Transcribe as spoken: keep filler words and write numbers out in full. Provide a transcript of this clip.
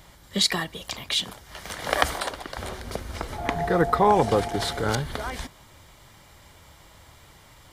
There's gotta be a connection. I got a call about this guy.